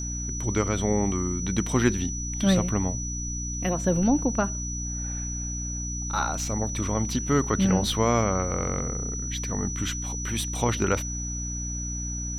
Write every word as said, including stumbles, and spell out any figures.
pour des raisons de, de, de projet de vie, tout oui. simplement. Alors ça vous manque ou pas ? Ah, ça manque toujours un petit peu, quoi qu'il mmh. en soit. Euh, j'étais quand même plus, plus proche de la